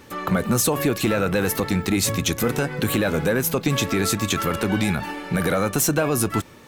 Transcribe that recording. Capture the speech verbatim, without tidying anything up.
Кмет на София от хиляда деветстотин тридесет и четвърта до хиляда деветстотин четиридесет и четвърта година. Наградата се дава за